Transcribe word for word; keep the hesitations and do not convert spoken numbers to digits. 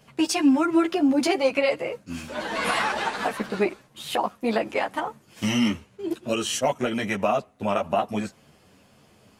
पीछे मुड़ मुड़ के मुझे देख रहे थे और फिर तुम्हें शौक भी लग गया था। हम्म और उस शौक लगने के बाद तुम्हारा बाप मुझे